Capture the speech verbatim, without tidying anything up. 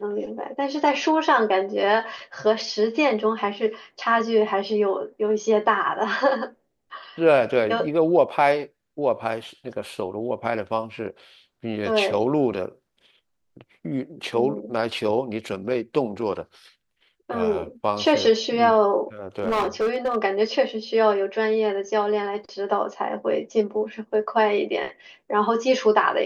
能明白。但是在书上感觉和实践中还是差距还是有有一些大的。对对，一有个握拍握拍是那个手的握拍的方式，并且对，球路的预球嗯。来球，你准备动作的呃嗯，方式，确实需嗯要呃对。网球运动，感觉确实需要有专业的教练来指导才会进步是会快一点，然后基础打的